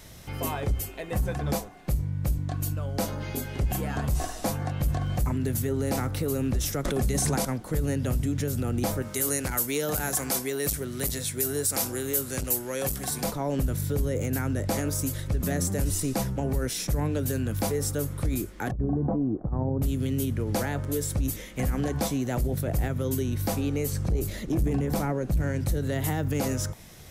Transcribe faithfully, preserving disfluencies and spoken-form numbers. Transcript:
Five, and then send another one. No, yeah. I'm the villain, I'll kill him, destructo diss like I'm Krillin. Don't do drugs, no need for dealing. I realize I'm the realest, religious realist. I'm realer than no royal prince. You call him the filler, and I'm the M C, the best M C. My words stronger than the fist of Creed. I do the D, I don't even need to rap with speed. And I'm the G that will forever leave Phoenix click, even if I return to the heavens.